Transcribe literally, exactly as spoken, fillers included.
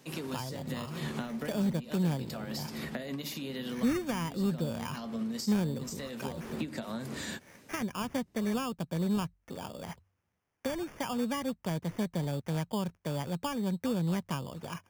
Hyvä idea, mellukukkaisi. Hän asetteli lautapelin lattialle. Pelissä oli värikkäitä seteleitä ja kortteja ja paljon pieniä taloja.